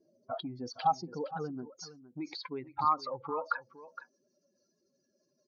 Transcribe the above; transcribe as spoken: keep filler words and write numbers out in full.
uses classical elements mixed with parts of rock.